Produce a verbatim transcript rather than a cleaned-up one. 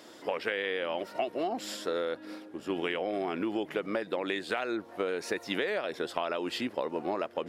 Projet en France, euh, nous ouvrirons un nouveau Club Med dans les Alpes euh, cet hiver et ce sera là aussi probablement la première.